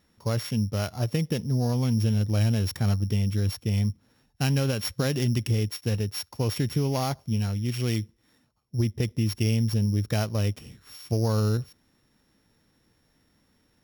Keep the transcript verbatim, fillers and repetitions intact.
question, but I think that New Orleans and Atlanta is kind of a dangerous game. I know that spread indicates that it's closer to a lock. You know, usually we pick these games and we've got like four